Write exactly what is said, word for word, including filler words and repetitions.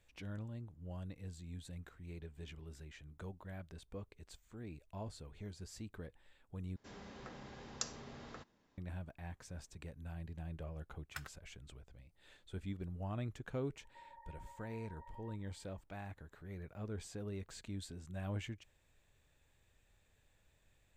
Journaling, one is using creative visualization. Go grab this book. It's free. Also, here's a secret. When you to have access to get ninety-nine dollar coaching sessions with me. So if you've been wanting to coach but afraid or pulling yourself back or created other silly excuses, now is your